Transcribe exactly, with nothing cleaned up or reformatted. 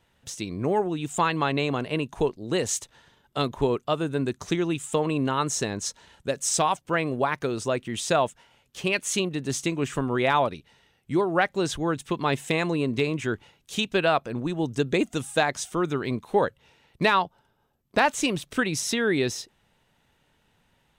Epstein, nor will you find my name on any, quote, list, unquote, other than the clearly phony nonsense that soft-brain wackos like yourself can't seem to distinguish from reality. Your reckless words put my family in danger. Keep it up, and we will debate the facts further in court. Now, that seems pretty serious.